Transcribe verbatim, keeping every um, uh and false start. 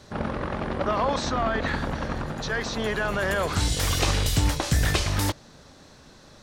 The whole side chasing you down the hill.